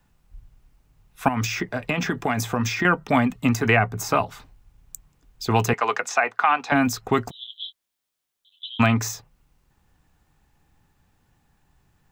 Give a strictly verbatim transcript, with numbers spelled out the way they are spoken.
from uh, entry points from SharePoint into the app itself. So we'll take a look at site contents, quick links.